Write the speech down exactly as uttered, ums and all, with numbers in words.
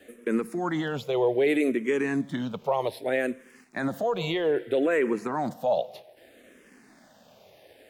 In the forty years they were waiting to get into the promised land, and the forty-year delay was their own fault.